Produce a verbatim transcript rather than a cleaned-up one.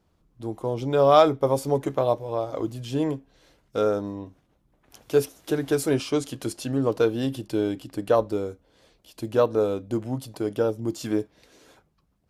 Donc en général, pas forcément que par rapport à- au DJing, euh, qu'est-ce- quelles, quelles sont les choses qui te stimulent dans ta vie, qui te, qui te gardent, euh, qui te gardent euh, debout, qui te gardent motivé?